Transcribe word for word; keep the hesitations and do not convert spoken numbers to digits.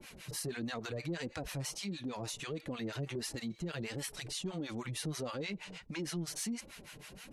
C'est le nerf de la guerre et pas facile de rassurer quand les règles sanitaires et les restrictions évoluent sans arrêt, mais aussi